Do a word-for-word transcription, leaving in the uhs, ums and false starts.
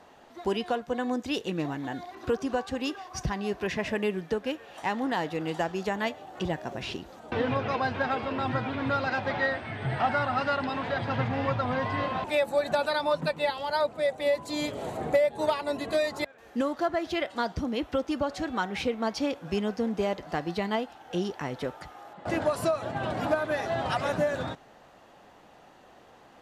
পরিকল্পনা মন্ত্রী M A Mannan প্রতি বছরই স্থানীয় প্রশাসনের উদ্যোগে এমন আয়োজনের দাবি জানায় এলাকাবাসী। এই নৌকাবাজ দেখার জন্য আমরা বিভিন্ন এলাকা থেকে হাজার হাজার মানুষ একসাথে সমবেত হয়েছি। ফরিদাদার আমল থেকে আমরাও পেয়েছি, পেয়ে খুব আনন্দিত হয়েছি। নৌকাবাইজের মাধ্যমে প্রতি বছর মানুষের মাঝে বিনোদন দেওয়ার দাবি জানায় এই আয়োজক। প্রতি বছর কিভাবে আমাদের